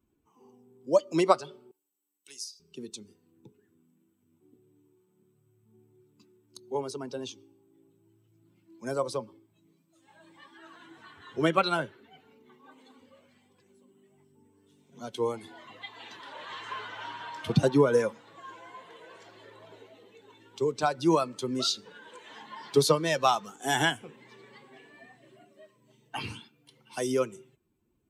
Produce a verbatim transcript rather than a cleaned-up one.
What? Umeipata? Please, give it to me. Wewe umesoma international? Unaweza kusoma? Umeipata nawe? Atuone. Tutajua leo. Tutajua mtumishi. Tusomee baba. Eh eh. Haioni.